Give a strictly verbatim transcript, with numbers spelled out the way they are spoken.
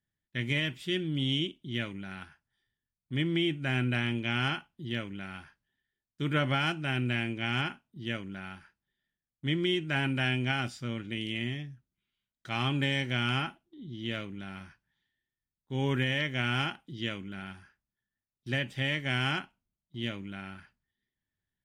Tege Pimi Yola Mimi Dandanga Yola Tudaba Dandanga Yola Mimi Dandanga Solian Kaundega Yola Gorega Yola Letega Yola